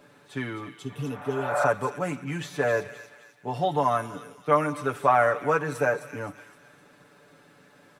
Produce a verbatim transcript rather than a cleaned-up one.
to, to kind of go outside. But wait, you said, well, hold on, thrown into the fire. What is that? You know,